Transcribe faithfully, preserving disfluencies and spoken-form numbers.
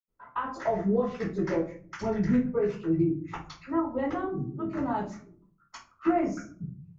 act of worship to God when we give praise to Him. Now we're now looking at praise